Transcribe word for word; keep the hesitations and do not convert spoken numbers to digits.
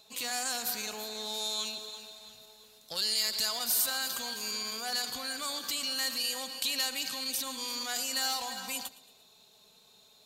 كافرون قل يتوفاكم ملك الموت الذي وكل بكم ثم إلى ربكم